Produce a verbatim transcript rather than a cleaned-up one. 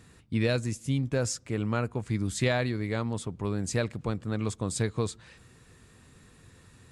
ideas distintas que el marco fiduciario, digamos, o prudencial que pueden tener los consejos